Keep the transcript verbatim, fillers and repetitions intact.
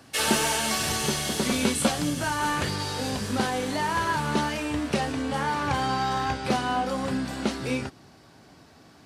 Bisan ba ug may lain ka na karon